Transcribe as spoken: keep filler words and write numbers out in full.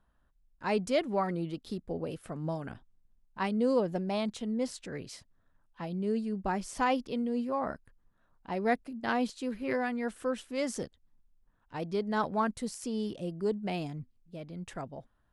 I did warn you to keep away from Mona. I knew of the mansion mysteries. I knew you by sight in New York. I recognized you here on your first visit. I did not want to see a good man get in trouble.